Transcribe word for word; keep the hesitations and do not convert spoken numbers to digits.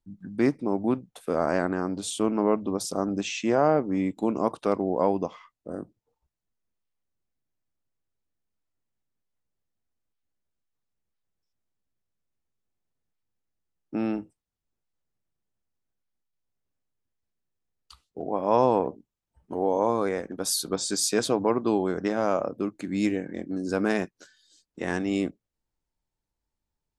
البيت موجود في يعني عند السنة برضو، بس عند الشيعة بيكون أكتر وأوضح، فاهم؟ مم. هو اه هو اه يعني بس بس السياسة برضو ليها دور كبير، يعني من زمان يعني.